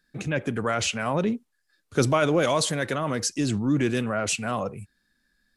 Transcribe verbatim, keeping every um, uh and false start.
connected to rationality, because by the way, Austrian economics is rooted in rationality.